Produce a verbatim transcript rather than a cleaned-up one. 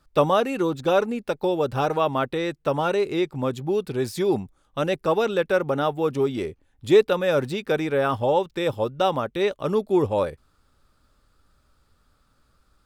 તમારી રોજગારની તકો વધારવા માટે, તમારે એક મજબૂત રીઝ્યુમ અને કવર લેટર બનાવવો જોઇએ જે તમે અરજી કરી રહ્યાં હોવ તે હોદ્દા માટે અનુકૂળ હોય.